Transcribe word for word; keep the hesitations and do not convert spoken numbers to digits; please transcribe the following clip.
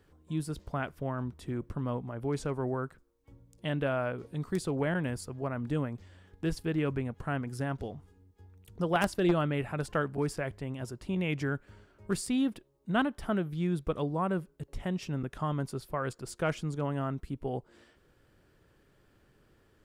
use this platform to promote my voiceover work and uh, increase awareness of what I'm doing, this video being a prime example. The last video I made, how to start voice acting as a teenager, received not a ton of views, but a lot of attention in the comments as far as discussions going on, people